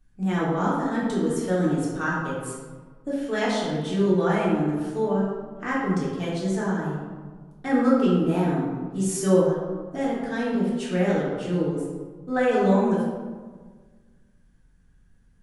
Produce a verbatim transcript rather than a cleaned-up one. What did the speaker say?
Now, while the hunter was filling his pockets, the flash of a jewel lying on the floor happened to catch his eye. And looking down, he saw that a kind of trail of jewels lay along the